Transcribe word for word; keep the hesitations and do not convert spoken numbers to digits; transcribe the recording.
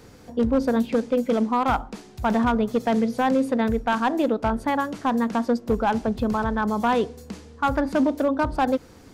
ibu sedang syuting film horor. Padahal Nikita Mirzani sedang ditahan di rutan Serang karena kasus dugaan pencemaran nama baik. Hal tersebut terungkap saat